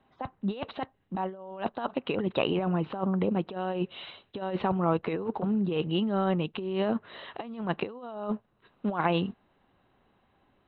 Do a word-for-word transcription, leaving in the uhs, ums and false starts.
xách dép xách ba lô laptop cái kiểu là chạy ra ngoài sân để mà chơi, chơi xong rồi kiểu cũng về nghỉ ngơi này kia á. Ê, nhưng mà kiểu ờ, ngoài